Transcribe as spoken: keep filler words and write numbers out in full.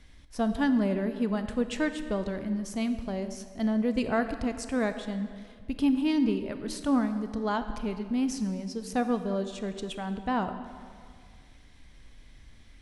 Some time later, he went to a church builder in the same place, and under the architect's direction, became handy at restoring the dilapidated masonries of several village churches round about.